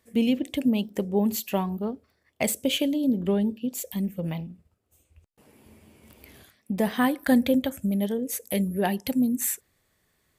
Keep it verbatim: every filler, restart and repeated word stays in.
believed to make the bones stronger, especially in growing kids and women. The high content of minerals and vitamins